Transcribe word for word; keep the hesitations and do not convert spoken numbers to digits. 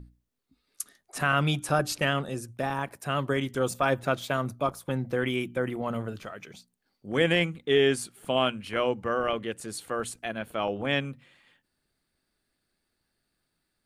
Tommy touchdown is back. Tom Brady throws five touchdowns. Bucs win thirty-eight thirty-one over the Chargers. Winning is fun. Joe Burrow gets his first N F L win.